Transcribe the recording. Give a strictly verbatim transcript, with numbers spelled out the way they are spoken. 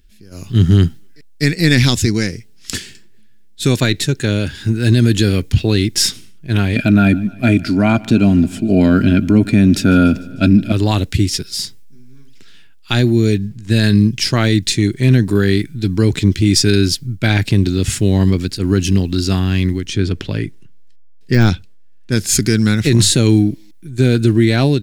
feel mm-hmm. in, in a healthy way. So if I took a an image of a plate and I and I, I dropped it on the floor and it broke into a, a lot of pieces, mm-hmm. I would then try to integrate the broken pieces back into the form of its original design, which is a plate. Yeah, that's a good metaphor. And so the the reality